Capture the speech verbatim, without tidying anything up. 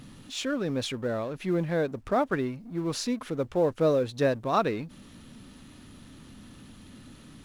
Surely, Mister Barrel, if you inherit the property, you will seek for the poor fellow's dead body.